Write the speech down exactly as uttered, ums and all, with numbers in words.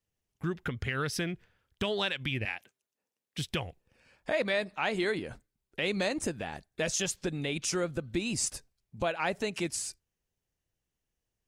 group comparison, don't let it be that. Just don't. Hey, man, I hear you. Amen to that. That's just the nature of the beast. But I think it's